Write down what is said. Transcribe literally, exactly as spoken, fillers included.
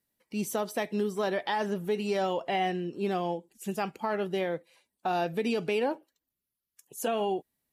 the Substack newsletter as a video, and, you know, since I'm part of their uh, video beta. So